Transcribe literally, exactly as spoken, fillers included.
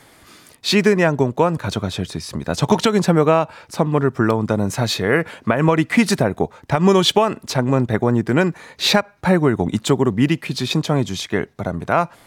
시드니 항공권 가져가실 수 있습니다. 적극적인 참여가 선물을 불러온다는 사실, 말머리 퀴즈 달고 단문 오십 원, 장문 백 원이 드는 샵 팔구일공 이쪽으로 미리 퀴즈 신청해 주시길 바랍니다.